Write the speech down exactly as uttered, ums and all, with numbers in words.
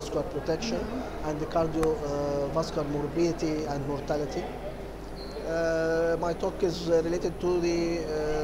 Vascular protection and the cardiovascular uh, morbidity and mortality. Uh, my talk is uh, related to the uh,